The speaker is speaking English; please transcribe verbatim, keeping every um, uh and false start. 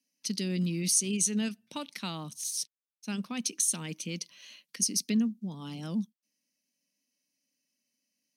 to do a new season of podcasts. So I'm quite excited because it's been a while.